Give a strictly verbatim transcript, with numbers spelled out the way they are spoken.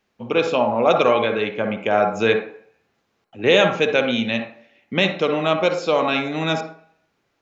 sono la droga dei kamikaze. Le anfetamine mettono una persona in una